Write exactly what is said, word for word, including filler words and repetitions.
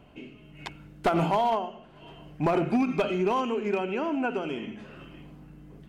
تنها مربوط به ایران و ایرانیان ندانیم،